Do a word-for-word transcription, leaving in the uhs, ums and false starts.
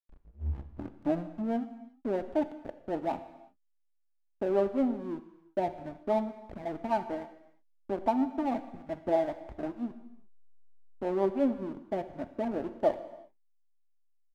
成天却不止这样。所有孕育在你们中成为大的，就当做你们的仆役；所有愿意在你们中为首，